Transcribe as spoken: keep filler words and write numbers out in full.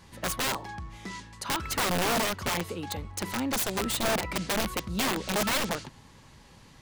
as well. Talk to a New Work Life agent to find a solution that could benefit you and your work.